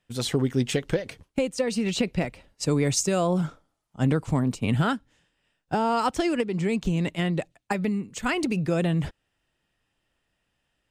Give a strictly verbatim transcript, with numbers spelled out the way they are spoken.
gives us her weekly chick pick. Hey, it's Darcy the chick pick. So we are still under quarantine, huh? Uh, I'll tell you what I've been drinking, and I've been trying to be good, and